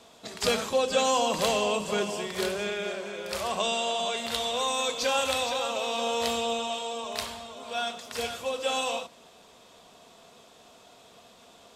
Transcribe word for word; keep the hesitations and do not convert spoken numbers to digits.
به خدا حافظیه آهای نوکرا وقت خدا